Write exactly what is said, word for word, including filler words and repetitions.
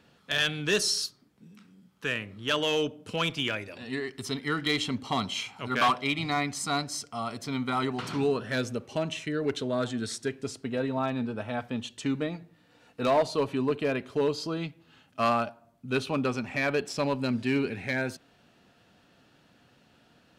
And this thing, yellow pointy item. It's an irrigation punch. Okay. They're about eighty-nine cents. Uh, it's an invaluable tool. It has the punch here, which allows you to stick the spaghetti line into the half-inch tubing. It also, if you look at it closely, uh, this one doesn't have it. Some of them do. It has